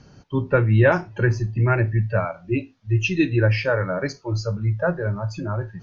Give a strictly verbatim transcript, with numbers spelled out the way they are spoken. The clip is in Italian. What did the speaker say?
Tuttavia, tre settimane più tardi, decide di lasciare la responsabilità della nazionale femminile.